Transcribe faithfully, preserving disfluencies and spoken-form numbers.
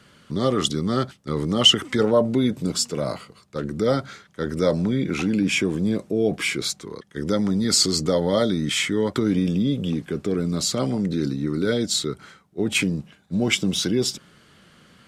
Она рождена в наших первобытных страхах, тогда, когда мы жили еще вне общества, когда мы не создавали еще той религии, которая на самом деле является очень мощным средством.